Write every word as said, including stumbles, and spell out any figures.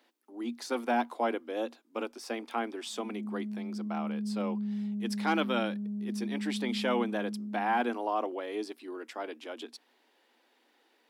reeks of that quite a bit, but at the same time, there's so many great things about it. So it's kind of a, it's an interesting show in that it's bad in a lot of ways if you were to try to judge it.